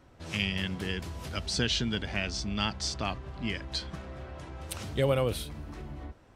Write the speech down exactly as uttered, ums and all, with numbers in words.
and an obsession that has not stopped yet. Yeah, when I was